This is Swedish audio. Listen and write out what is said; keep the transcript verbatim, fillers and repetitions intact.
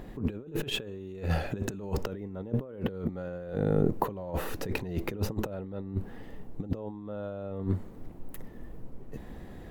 Och det är väl i och för sig lite låtar innan jag började med collage-tekniker och sånt där. Men, men de...